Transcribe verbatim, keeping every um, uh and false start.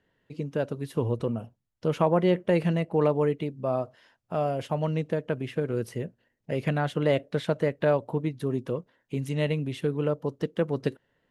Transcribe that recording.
কিন্তু এত কিছু হতো না। তো সবারই একটা এখানে কোলাবোরেটিভ বা আহ, সমন্বিত একটা বিষয় রয়েছে এখানে, আসলে একটার সাথে একটা খুবই জড়িত। ইঞ্জিনিয়ারিং বিষয়গুলো প্রত্যেকটা প্রত্যেক